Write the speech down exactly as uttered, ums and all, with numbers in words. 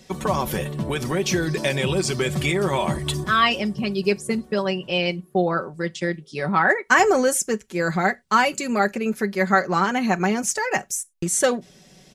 Profit with Richard and Elizabeth Gearhart. I am Kenya Gibson, filling in for Richard Gearhart. I'm Elizabeth Gearhart. I do marketing for Gearhart Law, and I have my own startups. So